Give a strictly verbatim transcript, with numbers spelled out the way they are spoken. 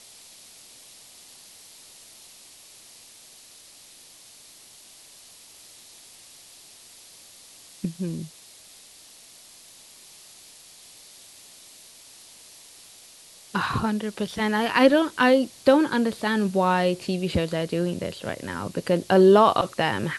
Mhm. A hundred percent. I, I don't I don't understand why T V shows are doing this right now because a lot of them